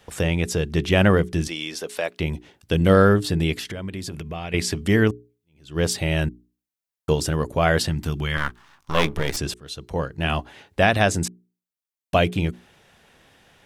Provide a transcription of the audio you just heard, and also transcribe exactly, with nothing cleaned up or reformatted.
thing. It's a degenerative disease affecting the nerves and the extremities of the body, severely his wrist, hand, and it requires him to wear leg braces for support. Now, that hasn't biking